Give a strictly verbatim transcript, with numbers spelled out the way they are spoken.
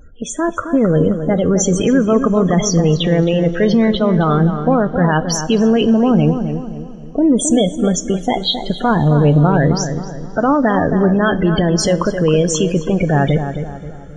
He saw clearly that it was his irrevocable destiny to remain a prisoner till dawn, or perhaps even late in the morning. Then the smith must be fetched to file away the bars. But all that would not be done so quickly as he could think about it.